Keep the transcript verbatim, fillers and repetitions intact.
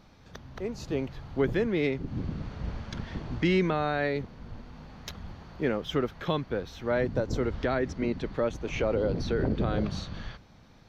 instinct within me be my, you know, sort of compass, right? That sort of guides me to press the shutter at certain times.